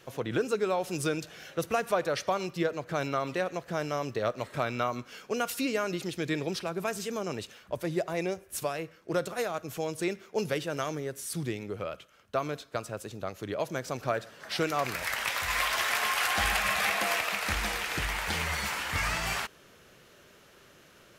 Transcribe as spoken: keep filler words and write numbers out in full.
vor die Linse gelaufen sind. Das bleibt weiter spannend, die hat noch keinen Namen, der hat noch keinen Namen, der hat noch keinen Namen. Und nach vier Jahren, die ich mich mit denen rumschlage, weiß ich immer noch nicht, ob wir hier eine, zwei oder drei Arten vor uns sehen und welcher Name jetzt zu denen gehört. Damit ganz herzlichen Dank für die Aufmerksamkeit. Schönen Abend noch.